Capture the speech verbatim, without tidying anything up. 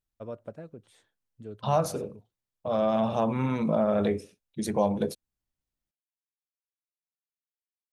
बहुत पता है कुछ जो तुम्हें हाँ सर। पसंद हो? अ, हम लाइक किसी कॉम्प्लेक्स